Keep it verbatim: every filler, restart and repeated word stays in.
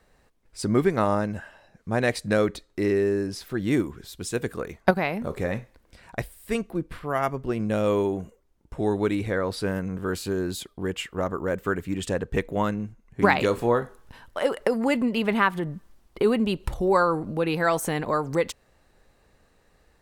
So moving on, my next note is for you specifically. Okay. Okay. I think we probably know poor Woody Harrelson versus rich Robert Redford. If you just had to pick one, who right. you'd go for? It, it wouldn't even have to, it wouldn't be poor Woody Harrelson or rich.